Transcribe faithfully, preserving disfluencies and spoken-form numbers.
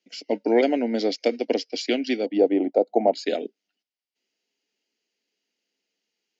El problema només ha estat de prestacions i de viabilitat comercial.